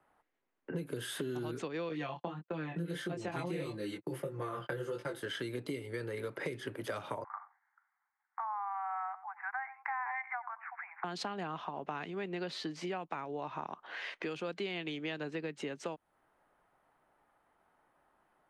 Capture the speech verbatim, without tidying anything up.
那个是然后左右摇晃，对，那个是五 D 电影的一部分吗？还是说它只是一个电影院的一个配置比较好？呃，我觉得应该要跟出品方商量好吧，因为你那个时机要把握好，比如说电影里面的这个节奏。